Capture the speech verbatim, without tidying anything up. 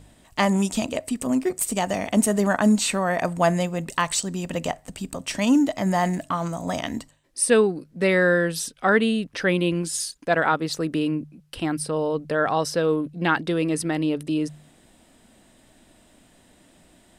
and we can't get people in groups together. And so they were unsure of when they would actually be able to get the people trained and then on the land. So there's already trainings that are obviously being canceled. They're also not doing as many of these.